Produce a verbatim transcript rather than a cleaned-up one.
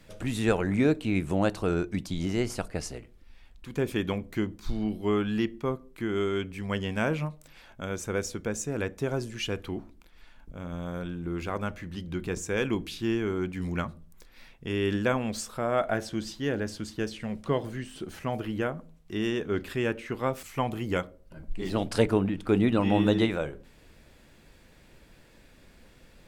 Plusieurs lieux qui vont être utilisés sur Cassel. Tout à fait. Donc pour l'époque du Moyen-Âge, ça va se passer à la terrasse du château, le jardin public de Cassel, au pied du moulin. Et là, on sera associé à l'association Corvus Flandria et Creatura Flandria. Ils sont très connus dans le monde et... médiéval.